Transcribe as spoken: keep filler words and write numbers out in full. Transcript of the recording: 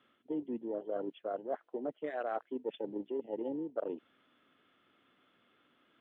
دی دو هزار و چوارده حکوومەتی عێراقی بەشەبوجەی هەرێمی بڕی.